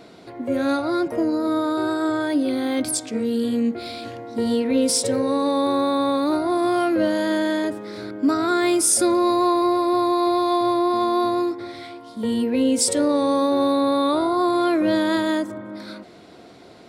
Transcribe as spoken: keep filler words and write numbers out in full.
The quiet stream He restoreth my soul. He restoreth